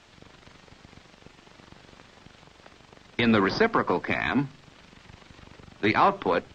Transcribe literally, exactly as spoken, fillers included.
In the reciprocal cam, the output